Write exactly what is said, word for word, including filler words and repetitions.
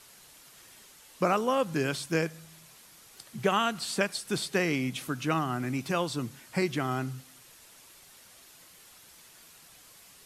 But I love this, that God sets the stage for John, and he tells him, hey, John,